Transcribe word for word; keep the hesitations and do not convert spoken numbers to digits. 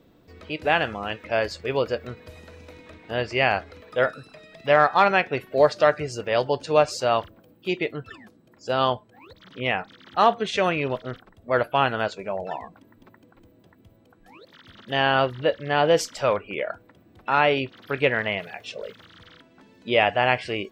keep that in mind, because we will didn't. Because yeah, there there are automatically four star pieces available to us, so keep it. So yeah, I'll be showing you where to find them as we go along. Now, th now this toad here, I forget her name actually. Yeah, that actually